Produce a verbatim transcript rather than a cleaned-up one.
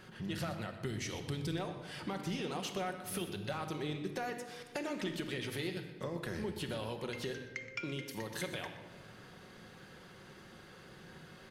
Je gaat naar Peugeot punt n l, maakt hier een afspraak, vult de datum in, de tijd en dan klik je op reserveren. Oké. Okay. Moet je wel hopen dat je niet wordt gebeld.